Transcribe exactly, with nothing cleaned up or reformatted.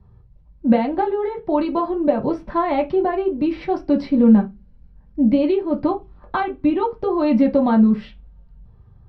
ব্যাঙ্গালোরের পরিবহন ব্যবস্থা একেবারেই বিশ্বস্ত ছিল না। দেরি হতো আর বিরক্ত হয়ে যেত মানুষ।